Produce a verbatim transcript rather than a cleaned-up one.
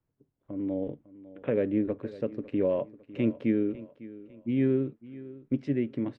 あの海外留学した時は研究いう道で行きまし